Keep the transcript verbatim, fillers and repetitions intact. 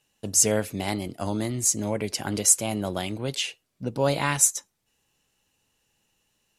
"Observe men and omens in order to understand the language?" the boy asked.